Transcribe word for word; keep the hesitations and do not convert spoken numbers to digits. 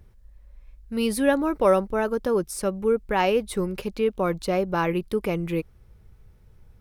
মিজোৰামৰ পৰম্পৰাগত উৎসৱবোৰ প্ৰায়ে ঝুম খেতিৰ পৰ্যায় বা ঋতুকেন্দ্ৰিক।